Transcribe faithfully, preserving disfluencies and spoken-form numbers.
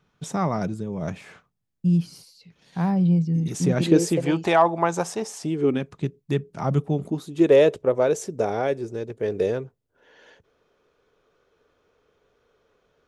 salários, eu acho. Isso. Ai, Jesus, E você não acha que a queria ser civil nem. tem algo mais acessível, né? Porque de- abre concurso direto para várias cidades, né? Dependendo.